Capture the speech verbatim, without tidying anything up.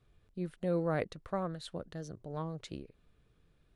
You've no right to promise what doesn't belong to you.